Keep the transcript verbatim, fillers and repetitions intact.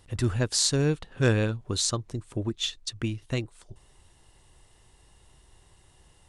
and to have served her was something for which to be thankful.